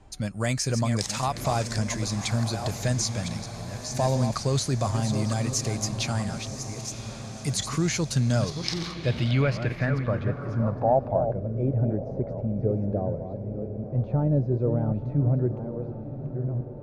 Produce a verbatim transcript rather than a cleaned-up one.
ranks it among the top five countries in terms of defense spending, following closely behind the United States and China. It's crucial to note that the U S defense budget is in the ballpark of eight hundred sixteen billion dollars, and China's is around two hundred